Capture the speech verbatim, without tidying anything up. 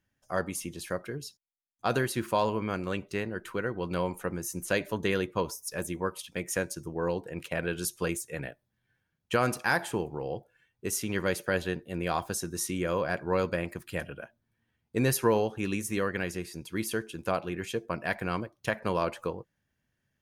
R B C Disruptors. Others who follow him on LinkedIn or Twitter will know him from his insightful daily posts as he works to make sense of the world and Canada's place in it. John's actual role is Senior Vice President in the Office of the C E O at Royal Bank of Canada. In this role, he leads the organization's research and thought leadership on economic, technological,